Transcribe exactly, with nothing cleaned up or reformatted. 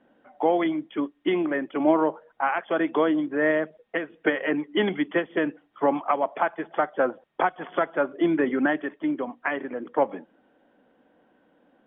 going to England tomorrow are actually going there as per an invitation from our party structures, party structures in the United Kingdom, Ireland province.